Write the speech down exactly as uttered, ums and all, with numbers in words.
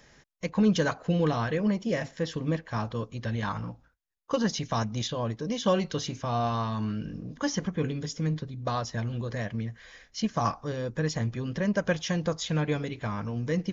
e cominci ad accumulare un E T F sul mercato italiano. Cosa si fa di solito? Di solito si fa, mh, questo è proprio l'investimento di base a lungo termine, si fa eh, per esempio un trenta per cento azionario americano, un venti